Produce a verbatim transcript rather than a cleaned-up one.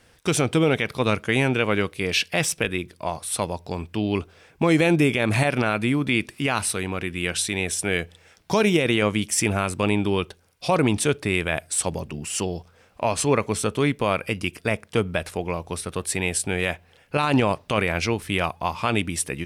Köszöntöm Önöket, Kadarkai Endre vagyok, és ez pedig a Szavakon túl. Mai vendégem Hernádi Judit, Jászai Mari díjas színésznő. Karrierje a Víg Színházban indult, harmincöt éve szabadúszó. A szórakoztatóipar egyik legtöbbet foglalkoztatott színésznője. Lánya, Tarján Zsófia, a Honey Beast együttes